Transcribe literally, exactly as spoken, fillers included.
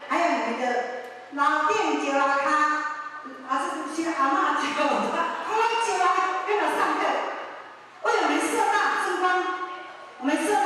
还有我们的老店酒啦咖，啊是是阿嬷酒，他们酒啦用来上课。为什么我们社大灯光？我们社